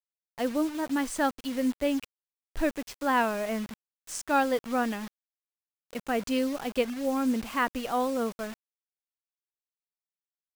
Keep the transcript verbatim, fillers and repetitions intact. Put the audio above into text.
I won't let myself even think perfect flower and scarlet runner. If I do, I get warm and happy all over.